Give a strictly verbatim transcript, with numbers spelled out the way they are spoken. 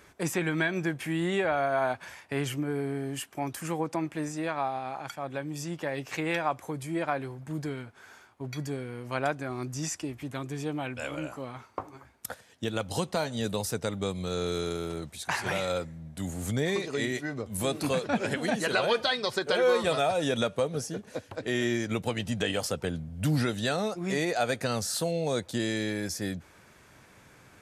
Et c'est le même depuis. Euh, et je, me, je prends toujours autant de plaisir à, à faire de la musique, à écrire, à produire, à aller au bout de, au bout de, voilà, d'un disque et puis d'un deuxième album. Ben voilà. quoi. Ouais. Il y a de la Bretagne dans cet album, euh, puisque c'est là d'où vous venez. Et votre... oui, il y a de la vrai. Bretagne dans cet album. Euh, il y en a, il y a de la pomme aussi. Et le premier titre d'ailleurs s'appelle D'où je viens, oui. et avec un son qui est... C'est